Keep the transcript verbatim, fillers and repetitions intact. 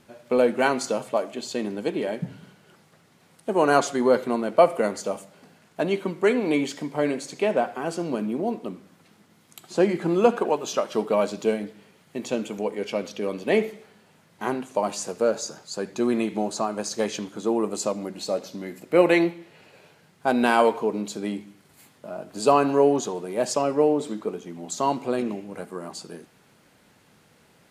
below ground stuff, like we've just seen in the video. Everyone else will be working on their above ground stuff. And you can bring these components together as and when you want them. So you can look at what the structural guys are doing in terms of what you're trying to do underneath, and vice versa. So do we need more site investigation because all of a sudden we've decided to move the building, and now according to the uh, design rules or the S I rules we've got to do more sampling or whatever else it is.